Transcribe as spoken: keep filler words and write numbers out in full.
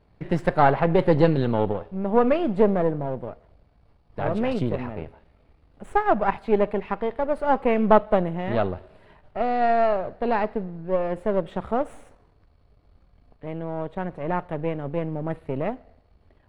الاستقالة حبيت أجمل الموضوع. هو ما يتجمل الموضوع. تعال احكي لي الحقيقة. صعب أحكي لك الحقيقة بس أوكي نبطنها. يلا. آه طلعت بسبب شخص، لأنه كانت علاقة بينه وبين ممثلة